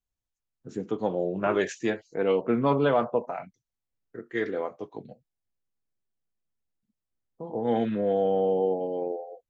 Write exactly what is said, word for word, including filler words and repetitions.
Me siento como una bestia, pero pues no levanto tanto. Creo que levanto como, como